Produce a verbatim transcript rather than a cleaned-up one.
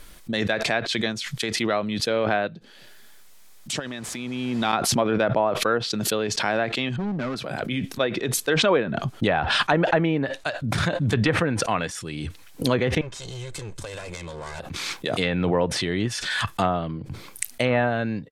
made that catch against J T Realmuto, had Trey Mancini not smother that ball at first and the Phillies tie that game, who knows what happened? You, like, it's there's no way to know. Yeah. I, I mean, uh, the difference, honestly, like, I think you can play that game a lot yeah. in the World Series. Um, and